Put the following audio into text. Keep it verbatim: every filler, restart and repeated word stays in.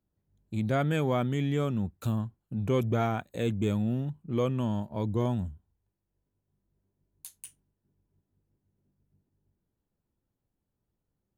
Ìdá mẹ́wàá mílíọ̀nù kan dọ́gba ẹgbẹ̀rún lọ́nà ọgọ́rùn-ún.